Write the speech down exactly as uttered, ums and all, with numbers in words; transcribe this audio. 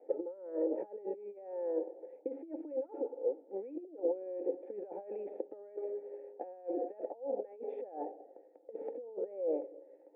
of mind. Hallelujah. You see, if we're not reading the Word through the Holy Spirit, um, that old nature is still there.